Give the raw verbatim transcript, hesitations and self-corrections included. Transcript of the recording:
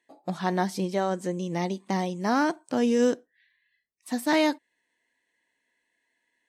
お話上手になりたいなというささや